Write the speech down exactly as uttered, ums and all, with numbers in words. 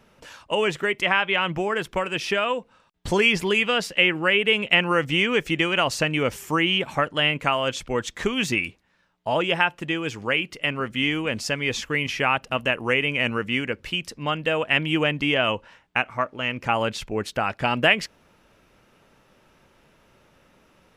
Always great to have you on board as part of the show. Please leave us a rating and review. If you do it, I'll send you a free Heartland College Sports koozie. All you have to do is rate and review and send me a screenshot of that rating and review to Pete Mundo, M U N D O, at heartland college sports dot com. Thanks.